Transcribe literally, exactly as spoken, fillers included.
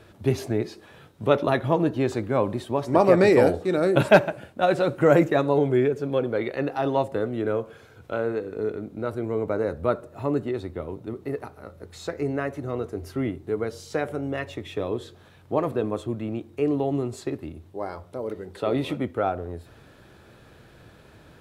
business. But like one hundred years ago, this was the Mamma capital. Mia, you know. No, it's so great. Yeah, Mamma Mia, it's a moneymaker. And I love them, you know. Uh, uh, nothing wrong about that. But one hundred years ago, in, uh, in nineteen oh three, there were seven magic shows. One of them was Houdini in London City. Wow, that would have been cool. So you should be proud of it.